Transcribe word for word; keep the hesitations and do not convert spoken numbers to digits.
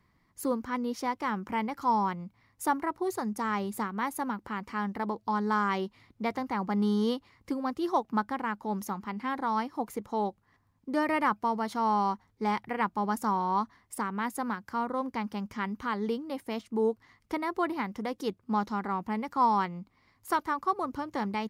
ศูนย์พาณิชยกรรมพระนครสำหรับผู้สนใจสามารถสมัครผ่านทางระบบออนไลน์ได้ตั้งแต่วันนี้ถึงวันที่หกมกราคมสองพันห้าร้อยหกสิบหกโดยระดับปวชและระดับปวสสามารถสมัครเข้าร่วมการแข่งขันผ่านลิงก์ใน Facebook คณะบริหารธุรกิจมทร.พระนครสอบถามข้อมูลเพิ่มเติมได้